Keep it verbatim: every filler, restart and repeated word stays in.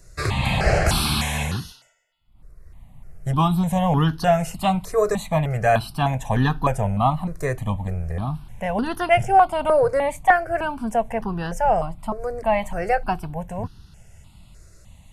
이번 순서는 오늘장 시장 키워드 시간입니다. 시장 전략과 전망 함께 들어보겠는데요. 네, 오늘장의 키워드로 오늘 시장 흐름 분석해보면서 전문가의 전략까지 모두